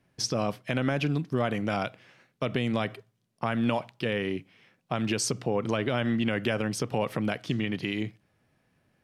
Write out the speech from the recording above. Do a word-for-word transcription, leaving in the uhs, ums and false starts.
stuff. And imagine writing that, but being like, I'm not gay. I'm just support. Like I'm, you know, gathering support from that community.